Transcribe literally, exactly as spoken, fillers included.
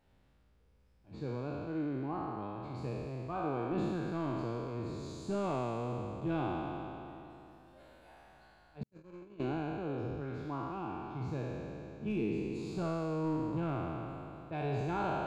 I said, well, that's pretty remarkable. She said, by the way, Mister So-and-so is so dumb. I said, what do you mean? I thought he was a pretty smart guy. She said, he is so dumb. That is not a